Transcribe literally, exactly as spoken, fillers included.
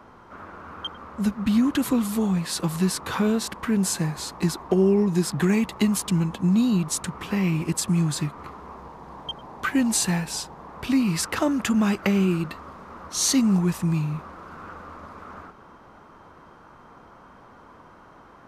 The beautiful voice of this cursed princess is all this great instrument needs to play its music. Princess, please come to my aid. Sing with me.